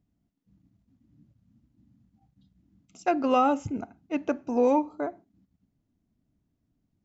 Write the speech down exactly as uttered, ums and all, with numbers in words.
согласна это плохо